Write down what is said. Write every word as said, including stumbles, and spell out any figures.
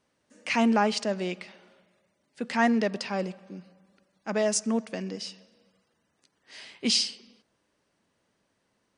kein leichter Weg für keinen der Beteiligten, aber er ist notwendig. Ich